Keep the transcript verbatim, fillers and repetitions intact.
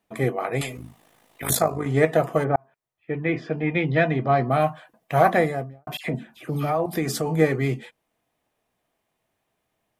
ခဲ့ပါတယ်။လူဆောင်ဝေရဲတပ်ဖွဲ့ကယနေ့စနေနေ့ညနေပိုင်းမှာဓာတ်ဒဏ်ရာများဖြင့်လူငါးဦးသေဆုံးခဲ့ပြီး